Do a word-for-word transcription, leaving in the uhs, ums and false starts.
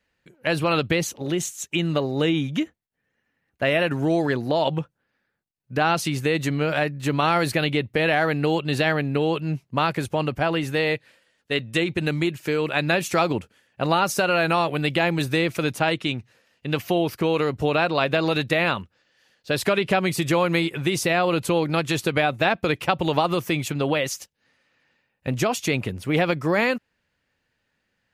as one of the best lists in the league. They added Rory Lobb. Darcy's there. Jam- uh, Jamar is going to get better. Aaron Norton is Aaron Norton. Marcus Bontempelli's there. They're deep in the midfield, and they've struggled. And last Saturday night, when the game was there for the taking in the fourth quarter at Port Adelaide, they let it down. So Scotty Cummings to join me this hour to talk not just about that, but a couple of other things from the West. And Josh Jenkins, we have a grand...